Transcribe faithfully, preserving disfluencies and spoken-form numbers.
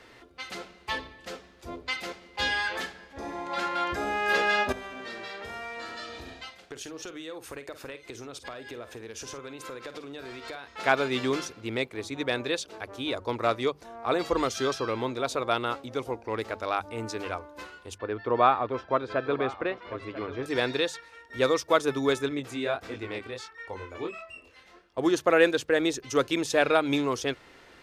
Per si no ho sabíeu, Frec a Frec, que és un espai que la Federació Sardanista de Catalunya dedica cada dilluns, dimecres i divendres, aquí, a Com Ràdio, a la informació sobre el món de la sardana i del folklore català en general. Ens podeu trobar a dos quarts de set del vespre, els dilluns i els divendres, i a dos quarts de dues del migdia, el dimecres, com el d'avui. Avui us parlarem dels Premis Joaquim Serra mil nou-cents